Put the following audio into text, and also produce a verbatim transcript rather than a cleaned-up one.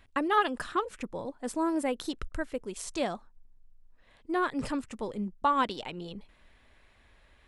I'm not uncomfortable as long as I keep perfectly still. Not uncomfortable in body, I mean.